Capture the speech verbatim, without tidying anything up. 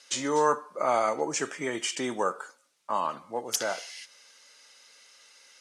Your uh, what was your PhD work on? What was that?